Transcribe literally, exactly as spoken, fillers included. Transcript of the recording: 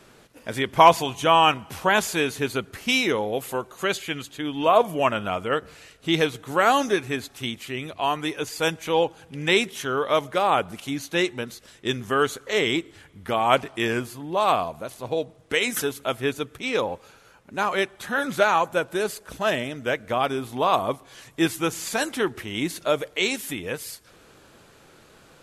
As the Apostle John presses his appeal for Christians to love one another, he has grounded his teaching on the essential nature of God. The key statements in verse eight, God is love. That's the whole basis of his appeal. Now, it turns out that this claim that God is love is the centerpiece of atheists'